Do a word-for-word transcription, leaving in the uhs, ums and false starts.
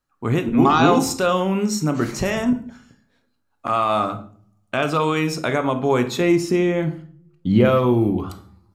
We're hitting Ooh, milestones, number ten. Uh, as always, I got my boy Chase here. Yo.